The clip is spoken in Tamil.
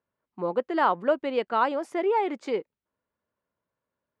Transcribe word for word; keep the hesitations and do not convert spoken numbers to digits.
முகத்துல அவ்ளோ பெரிய காயம் சரியாயிருச்சு.